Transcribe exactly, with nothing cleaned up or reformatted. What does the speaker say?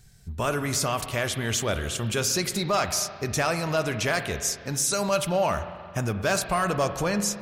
Buttery soft cashmere sweaters from just sixty bucks, Italian leather jackets, and so much more. And the best part about Quince,